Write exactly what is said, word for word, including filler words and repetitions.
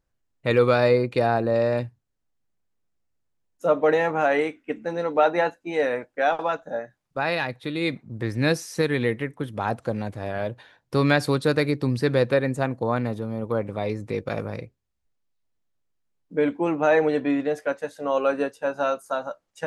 Hello भाई, क्या हाल है। सब बढ़िया भाई। कितने दिनों बाद याद की है, क्या बात है? भाई एक्चुअली बिजनेस से रिलेटेड कुछ बात करना था यार। तो मैं सोच रहा था कि तुमसे बेहतर इंसान कौन है जो मेरे को एडवाइस दे पाए भाई। बिल्कुल भाई, मुझे बिजनेस का अच्छे से नॉलेज है। छह सात सात छह